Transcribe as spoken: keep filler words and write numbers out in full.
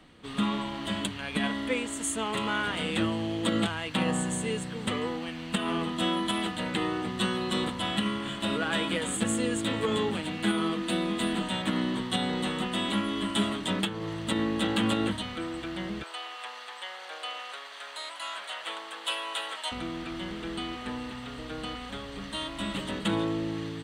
I got a face that's on my own. Well, I guess this is growing up. Well, I guess this is growing up.